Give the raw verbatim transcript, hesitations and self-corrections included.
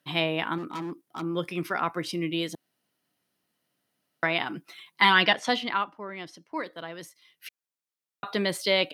Hey, I'm I'm I'm looking for opportunities where I am. And I got such an outpouring of support that I was optimistic